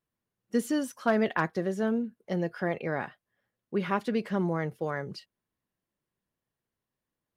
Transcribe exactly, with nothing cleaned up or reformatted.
This is climate activism in the current era. We have to become more informed.